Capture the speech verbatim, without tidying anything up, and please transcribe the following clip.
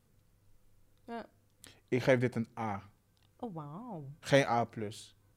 Ja. Ik geef dit een A. Oh, wauw. Geen A plus.